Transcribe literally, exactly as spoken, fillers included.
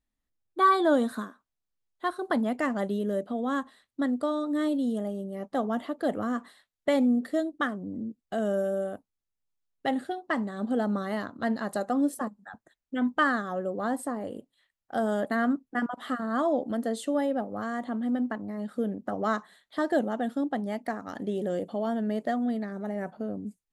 ได้เลยค่ะ ถ้าเครื่องปั่นแยกกากอะดีเลย เพราะว่ามันก็ง่ายดี อะไรอย่างเงี้ย แต่ว่าถ้าเกิดว่าเป็นเครื่องปั่น เอ่อ เป็นเครื่องปั่นน้ำผลไม้อะ มันอาจจะต้องใส่แบบน้ำเปล่า หรือว่าใส่ เอ่อ น้ำ น้ำมะพร้าว มันจะช่วยแบบว่าทำให้มันปั่นง่ายขึ้น แต่ว่าถ้าเกิดว่าเป็นเครื่องปั่นแยกกากอะดีเลย เพราะว่ามันไม่ต้องมีน้ำอะไรมาเพิ่ม